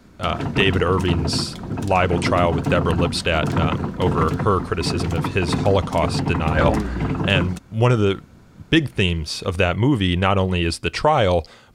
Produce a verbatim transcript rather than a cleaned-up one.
uh, David Irving's libel trial with Deborah Lipstadt um, over her criticism of his Holocaust denial. And one of the big themes of that movie not only is the trial,